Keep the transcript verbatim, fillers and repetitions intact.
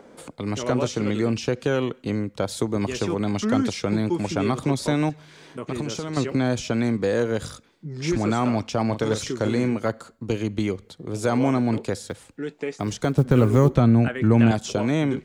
על משכנתה של מיליון שקל, אם תעשו במחשבוני משכנתה שונים כמו שאנחנו עשינו, אנחנו משלם על פני השנים בערך שמונה מאות עד תשע מאות אלף שקלים רק בריביות, וזה המון המון כסף. המשכנתה תלווה אותנו לא מעט שנים,